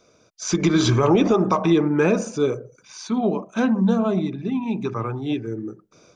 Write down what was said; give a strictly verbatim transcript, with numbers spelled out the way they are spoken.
Seg lejba i tenṭeq yemma-s, tuɣ annaɣ a yelli i yeḍran yid-m.